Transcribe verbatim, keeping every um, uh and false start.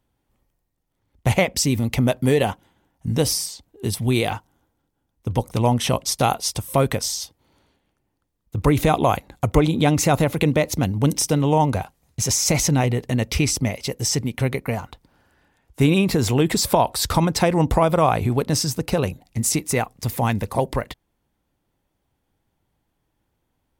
Perhaps even commit murder. And this is where the book The Long Shot starts to focus. The brief outline: a brilliant young South African batsman, Winston Alonga, is assassinated in a test match at the Sydney Cricket Ground. Then enters Lucas Fox, commentator on Private Eye, who witnesses the killing and sets out to find the culprit.